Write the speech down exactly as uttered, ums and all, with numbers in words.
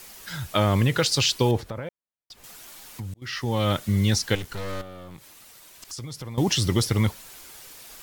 А, мне кажется, что вторая вышла несколько... С одной стороны лучше, с другой стороны